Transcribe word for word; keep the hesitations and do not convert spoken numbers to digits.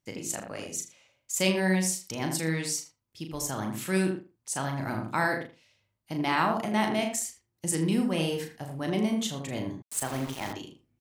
city subways. Singers, dancers, people selling fruit, selling their own art. And now in that mix is a new wave of women and children selling candy.